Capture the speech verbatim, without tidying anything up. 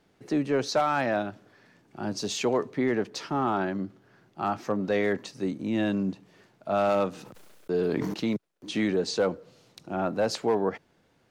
Through Josiah, uh, it's a short period of time uh, from there to the end of the kingdom of Judah. So uh, that's where we're